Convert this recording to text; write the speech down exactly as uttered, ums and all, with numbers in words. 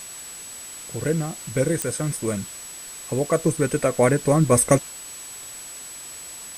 Hurrena berriz esan zuen, abokatuz betetako aretoan bazkaltzen ari zela.